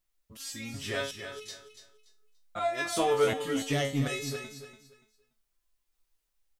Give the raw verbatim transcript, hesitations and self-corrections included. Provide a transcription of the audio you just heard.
obscene gestures. Uh, Ed Sullivan accused Jackie Mason